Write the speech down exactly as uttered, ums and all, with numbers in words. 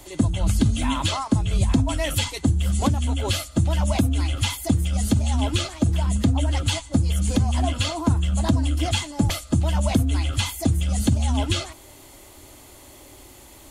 Yeah, mama mia, I wanna get wanna focus, wanna west line, sexy as hell. Oh my God, I wanna get with this girl. I don't know her, but I wanna get with her. Wanna west line, sexy as hell. Oh my